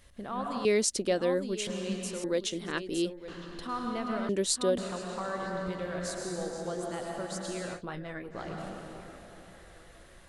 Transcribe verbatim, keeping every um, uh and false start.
In all the years together, which he made so rich and happy, Tom never understood how hard and bitter a school was that first year of my married life.